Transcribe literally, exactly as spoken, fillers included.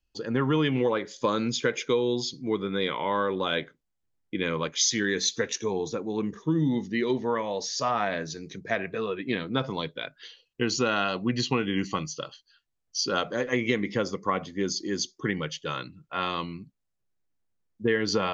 and they're really more like fun stretch goals more than they are like, you know, like serious stretch goals that will improve the overall size and compatibility, you know, nothing like that. There's, uh, we just wanted to do fun stuff. So again, because the project is, is pretty much done. Um, there's, uh,